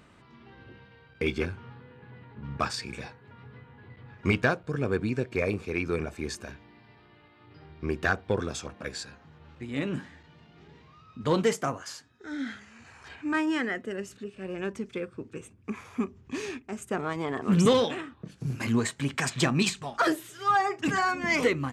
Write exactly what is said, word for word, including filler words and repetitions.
Ella vacila. Mitad por la bebida que ha ingerido en la fiesta, mitad por la sorpresa. Bien. ¿Dónde estabas? Ah, mañana te lo explicaré, no te preocupes. Hasta mañana, Marcela. ¡No! Me lo explicas ya mismo. ¡Suéltame! De